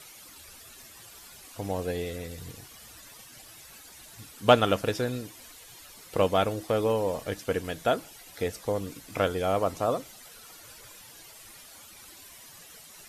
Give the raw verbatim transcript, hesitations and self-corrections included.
como de... Bueno, le ofrecen probar un juego experimental que es con realidad avanzada.